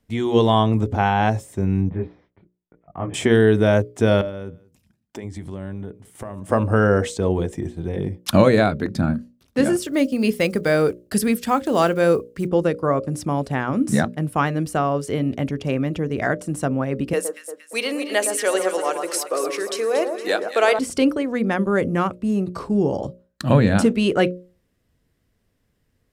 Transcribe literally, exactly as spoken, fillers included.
you along the path, and just, I'm sure that uh, things you've learned from, from her are still with you today. Oh, yeah, big time. This yeah. is making me think about, because we've talked a lot about people that grow up in small towns yeah. and find themselves in entertainment or the arts in some way, because we didn't necessarily have a lot of exposure to it. Yeah. But I distinctly remember it not being cool. Oh, yeah. To be like,